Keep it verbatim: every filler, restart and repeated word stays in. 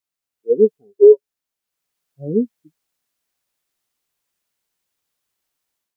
我就想说，哎，